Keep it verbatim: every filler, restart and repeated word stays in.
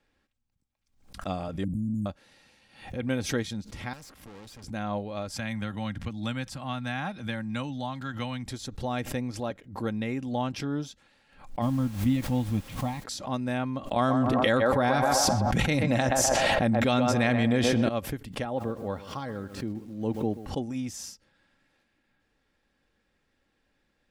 Uh, the uh, administration's task force is now uh, saying they're going to put limits on that. They're no longer going to supply things like grenade launchers, armored vehicles with tracks on them, armed, armed aircrafts, aircrafts, bayonets, and, and guns and ammunition of fifty caliber or higher to local police.